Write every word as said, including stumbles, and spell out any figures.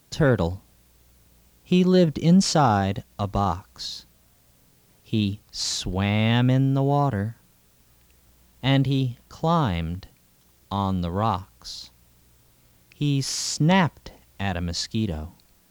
Turtle. He lived inside a box. He swam in the water, and he climbed on the rocks. He snapped at a mosquito,